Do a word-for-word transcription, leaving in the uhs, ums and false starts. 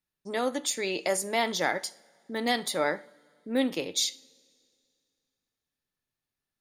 Know the tree as Manjart, Munentor, Moongach.